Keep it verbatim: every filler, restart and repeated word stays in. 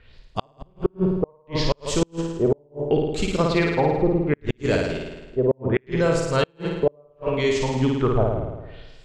স্বচ্ছ এবং অক্ষি কাঁচের অংশটিকে ঢেকে রাখে এবং রেটিনার স্নায়ুর সঙ্গে সংযুক্ত থাকে।